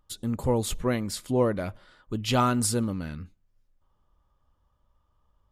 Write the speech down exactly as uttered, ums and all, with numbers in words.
in Coral Springs, Florida, with John Zimmerman.